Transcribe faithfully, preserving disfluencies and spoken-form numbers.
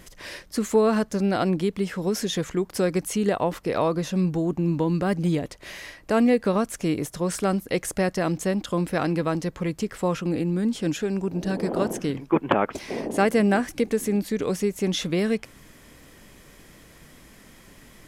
Zuvor hatten angeblich russische Flugzeuge Ziele auf georgischem Boden bombardiert. Daniel Grodzki ist Russlands Experte am Zentrum für angewandte Politikforschung in München. Schönen guten Tag, Herr Grodzki. Guten Tag. Seit der Nacht gibt es in Südossetien schwere